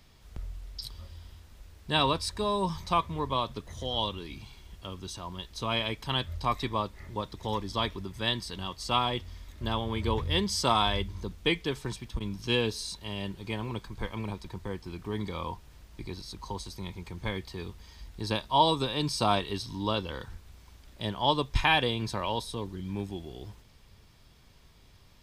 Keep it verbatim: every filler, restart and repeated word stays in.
Now let's go talk more about the quality of this helmet. So I, I kind of talked to you about what the quality is like with the vents and outside. Now when we go inside, the big difference between this and, again, I'm going to compare. I'm going to have to compare it to the Gringo because it's the closest thing I can compare it to, is that all of the inside is leather, and all the paddings are also removable.